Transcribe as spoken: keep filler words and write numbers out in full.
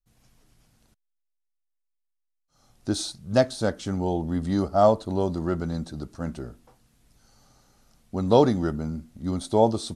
This next section will review how to load the ribbon into the printer. When loading ribbon, you install the